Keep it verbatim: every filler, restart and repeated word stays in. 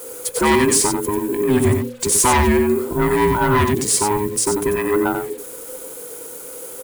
Experience something, even desire, or you already decided something in your life.